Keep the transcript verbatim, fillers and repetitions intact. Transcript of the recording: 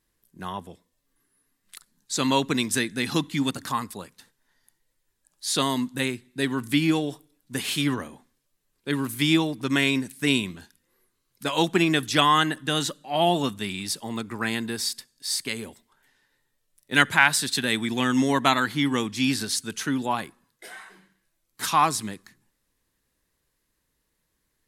novel. Some openings, they, they hook you with a conflict. Some, they, they reveal the hero. They reveal the main theme. The opening of John does all of these on the grandest scale. In our passage today, we learn more about our hero, Jesus, the true light. Cosmic,